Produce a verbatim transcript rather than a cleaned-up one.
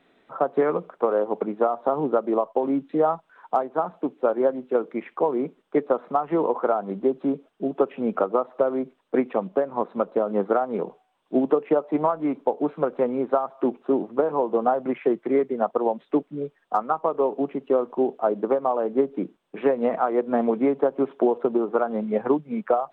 Páchateľ, ktorého pri zásahu zabila polícia, aj zástupca riaditeľky školy, keď sa snažil ochrániť deti, útočníka zastaviť, pričom ten ho smrteľne zranil. Útočiaci mladík po usmrtení zástupcu vbehol do najbližšej triedy na prvom stupni a napadol učiteľku aj dve malé deti. Žene a jednému dieťaťu spôsobil zranenie hrudníka,